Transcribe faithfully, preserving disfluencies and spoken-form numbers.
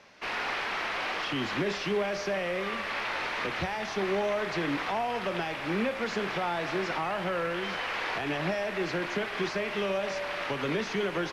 She's Miss U S A. The cash awards and all the magnificent prizes are hers. And ahead is her trip to Saint Louis for the Miss Universe.